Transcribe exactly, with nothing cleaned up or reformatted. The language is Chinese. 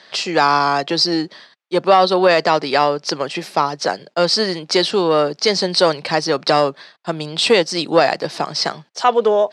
去啊，就是也不知道说未来到底要怎么去发展，而是你接触了健身之后，你开始有比较很明确自己未来的方向。差不多，